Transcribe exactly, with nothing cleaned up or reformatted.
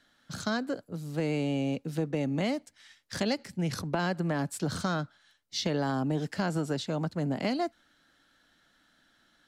אחד, ו, ובאמת חלק נכבד מההצלחה של המרכז הזה שהיום את מנהלת,